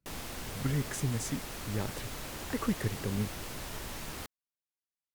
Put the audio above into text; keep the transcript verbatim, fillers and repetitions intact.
ꯕ꯭ꯔꯦꯛꯁꯤꯡ ꯑꯁꯤ ꯌꯥꯗ꯭ꯔꯦ꯫ ꯑꯩꯈꯣꯏ ꯀꯔꯤ ꯇꯧꯅꯤ?